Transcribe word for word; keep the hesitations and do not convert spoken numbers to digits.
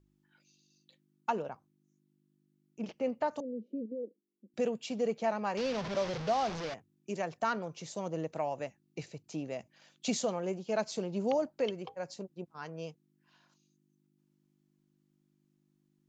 Allora, il tentato omicidio per uccidere Chiara Marino per overdose, in realtà non ci sono delle prove effettive. Ci sono le dichiarazioni di Volpe e le dichiarazioni di Magni.